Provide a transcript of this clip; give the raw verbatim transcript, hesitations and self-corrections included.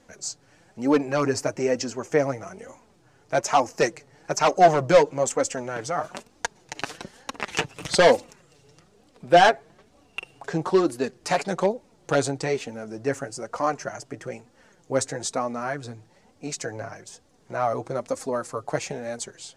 and you wouldn't notice that the edges were failing on you. That's how thick, that's how overbuilt most Western knives are. So that concludes the technical presentation of the difference, the contrast between Western style knives and Eastern knives. Now I open up the floor for question and answers.